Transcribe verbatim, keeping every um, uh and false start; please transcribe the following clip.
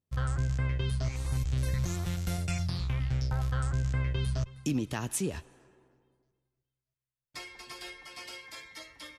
Imitacija.